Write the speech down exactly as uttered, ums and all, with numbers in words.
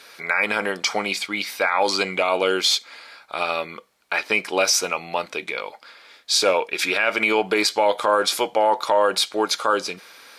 nine hundred twenty-three thousand dollars, um, I think less than a month ago. So if you have any old baseball cards, football cards, sports cards, and